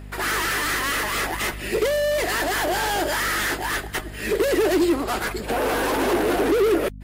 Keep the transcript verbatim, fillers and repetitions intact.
哎呀妈呀！